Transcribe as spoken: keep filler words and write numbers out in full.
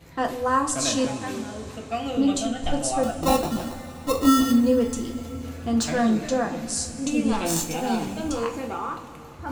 At last she puts her body for ingenuity and turn turns to the extreme attack.